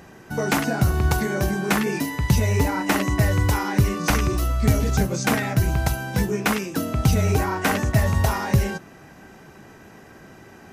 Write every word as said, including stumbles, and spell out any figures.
First time, girl, you and me. K I S S I N G. Girl, picture us married. You and me. K I S S I N G.